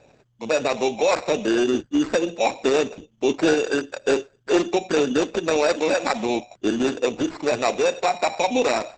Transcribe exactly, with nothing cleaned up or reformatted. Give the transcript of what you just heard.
o governador gosta dele, isso é importante, porque ele, ele, ele compreendeu que não é governador, ele é vice-governador, é para tapar buraco.